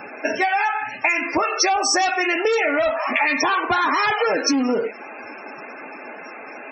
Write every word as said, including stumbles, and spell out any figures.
Get up and put yourself in the mirror and talk about how good you look.